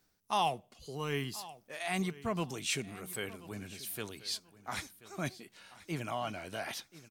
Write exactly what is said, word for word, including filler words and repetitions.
Oh, please. Oh, and you probably shouldn't refer to the women as fillies. Even I know that.